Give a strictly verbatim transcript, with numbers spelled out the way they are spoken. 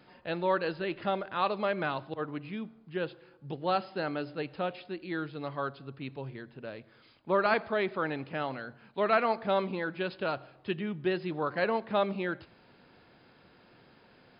And Lord, as they come out of my mouth, Lord, would you just bless them as they touch the ears and the hearts of the people here today. Lord, I pray for an encounter. Lord, I don't come here just to, to do busy work. I don't come here to